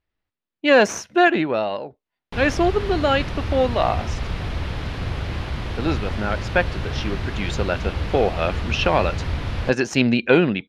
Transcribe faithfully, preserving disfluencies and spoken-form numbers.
Yes, very well. I saw them the night before last. Elizabeth now expected that she would produce a letter for her from Charlotte, as it seemed the only